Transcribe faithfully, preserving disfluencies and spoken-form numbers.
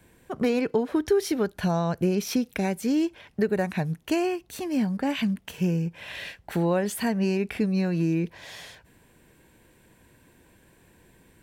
매일 오후 두 시부터 네 시까지 누구랑 함께, 김혜영과 함께. 구월 삼일 금요일